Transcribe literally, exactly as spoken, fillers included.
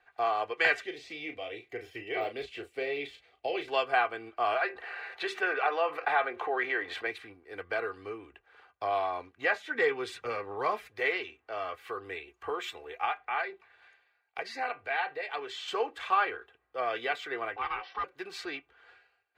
Uh, but, man, it's good to see you, buddy. Good to see you. I uh, missed your face. Always love having uh, – I just to, I love having Corey here. He just makes me in a better mood. Um, yesterday was a rough day uh, for me personally. I, I I just had a bad day. I was so tired uh, yesterday when I didn't sleep.